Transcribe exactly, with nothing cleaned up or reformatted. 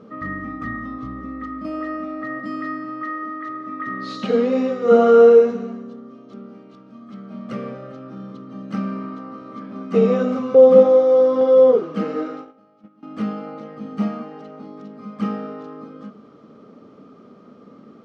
Streamline in the morning,